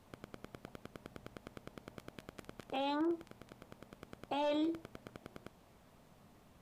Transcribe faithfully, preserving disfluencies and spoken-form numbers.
en el